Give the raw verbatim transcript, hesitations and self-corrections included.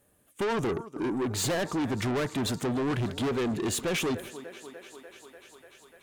further exactly the directives that the Lord had given, especially